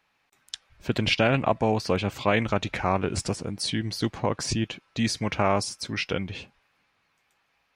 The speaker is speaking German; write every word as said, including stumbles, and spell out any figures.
Für den schnellen Abbau solcher freien Radikale ist das Enzym Superoxid-Dismutase zuständig.